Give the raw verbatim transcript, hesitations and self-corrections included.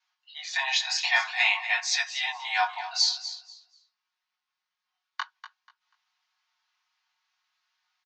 He finished this campaign at Scythian Neapolis.